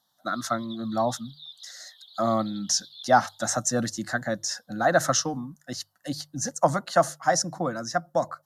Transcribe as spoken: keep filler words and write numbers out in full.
Anfang im Laufen. Und ja, das hat sich ja durch die Krankheit leider verschoben. Ich, ich sitze auch wirklich auf heißen Kohlen. Also ich habe Bock.